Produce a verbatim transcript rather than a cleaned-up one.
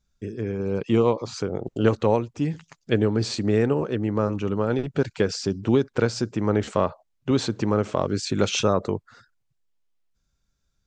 Eh, io se- li ho tolti e ne ho messi meno e mi mangio le mani perché se due o tre settimane fa, due settimane fa avessi lasciato